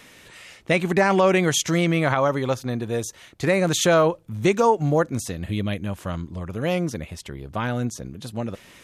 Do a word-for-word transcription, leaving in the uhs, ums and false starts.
Thank you for downloading or streaming or however you're listening to this. Today on the show, Viggo Mortensen, who you might know from Lord of the Rings and A History of Violence, and just one of the